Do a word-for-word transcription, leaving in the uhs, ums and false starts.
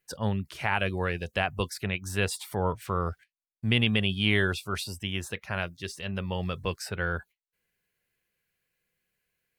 own category, that that book's going to exist for, for many, many years versus these that kind of just in the moment books that are